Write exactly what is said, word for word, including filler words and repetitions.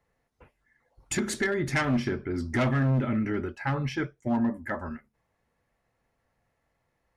Tewksbury Township is governed under the Township form of government.